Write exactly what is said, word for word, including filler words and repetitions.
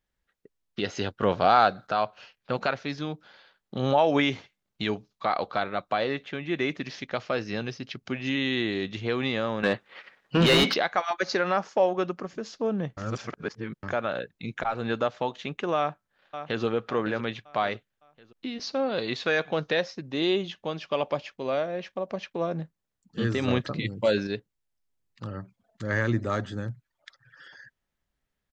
ia ser reprovado e tal. Então o cara fez um, um auê. E o, ca- o cara da Pai, ele tinha o direito de ficar fazendo esse tipo de, de reunião, né? E aí Uhum. ti- acabava tirando a folga do professor, né? Se fosse pra esse cara em casa no dia da folga, tinha que ir lá resolver problema de pai. E Isso, isso aí acontece desde quando escola particular é escola particular, né? Não tem muito o que Exatamente. fazer. É, é a realidade, né?